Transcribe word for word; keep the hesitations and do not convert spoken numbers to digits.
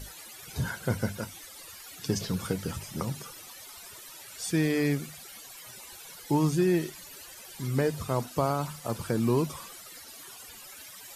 Question très pertinente. C'est oser mettre un pas après l'autre